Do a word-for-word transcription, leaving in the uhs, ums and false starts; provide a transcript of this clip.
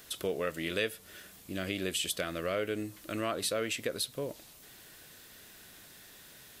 support wherever you live. You know, he lives just down the road, and, and rightly so, he should get the support.